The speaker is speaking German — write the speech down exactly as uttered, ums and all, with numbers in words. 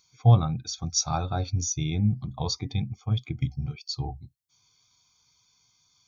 Vorland ist von zahlreichen Seen und ausgedehnten Feuchtgebieten durchzogen.